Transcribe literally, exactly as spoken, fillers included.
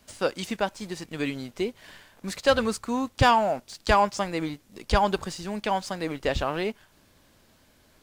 il fait partie de cette nouvelle unité. Mousquetaire de Moscou, quarante, quarante-cinq quarante de précision, quarante-cinq d'habileté à charger.